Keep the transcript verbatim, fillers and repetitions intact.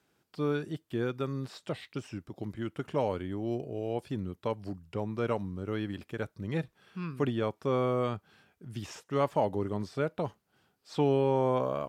ikke den største supercomputer klarer jo å finne ut av hvordan det rammer og i hvilke retninger. Mm. Fordi at uh, hvis du er fagorganisert da, så